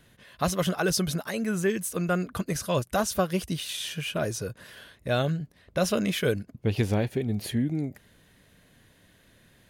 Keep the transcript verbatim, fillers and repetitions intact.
Hast aber schon alles so ein bisschen eingesilzt und dann kommt nichts raus. Das war richtig scheiße. Ja, das war nicht schön. Welche Seife in den Zügen?